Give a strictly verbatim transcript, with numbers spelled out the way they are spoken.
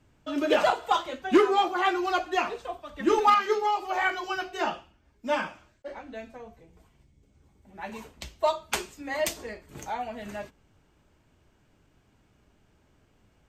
Get your fucking face. You wrong for having the one up there. Get your fucking you wrong, you wrong for having the one up there. Now. I'm done talking. When I get fucked and smashed, I don't want to hear nothing.